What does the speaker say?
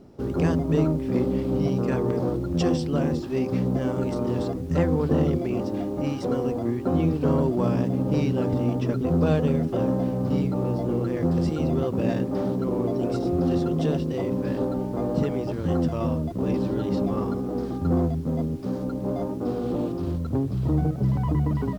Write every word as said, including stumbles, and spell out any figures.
He got big feet, he got ripped just last week. Now he sniffs everyone that he meets. He smells like fruit, and you know why. He likes to eat chocolate butterfly. He has no hair cause he's real bad. No one thinks this was just a fad. Timmy's really tall, but he's really small.